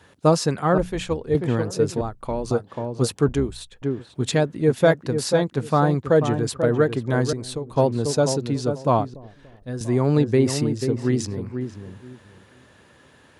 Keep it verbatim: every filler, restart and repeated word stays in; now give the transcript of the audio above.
Thus an artificial ignorance, as Locke calls it, was produced, which had the effect of sanctifying prejudice by recognizing so-called necessities of thought as the only bases of reasoning.